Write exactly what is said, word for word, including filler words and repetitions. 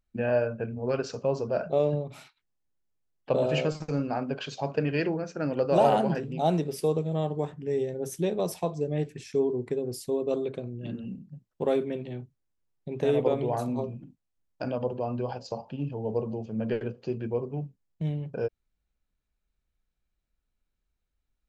ده ده الموضوع لسه طازة بقى. اه. ف طب ما فيش مثلا عندكش اصحاب تاني غيره مثلا، ولا ده لا اقرب واحد عندي ليك؟ عندي بس هو ده كان أقرب واحد ليا يعني، بس ليا بقى أصحاب زمايل في الشغل وكده، بس هو ده اللي كان يعني مم. قريب مني أوي. أنت انا إيه بقى، برضو مين صحابك؟ عندي انا برضو عندي واحد صاحبي، هو برضو في المجال الطبي برضو. مم.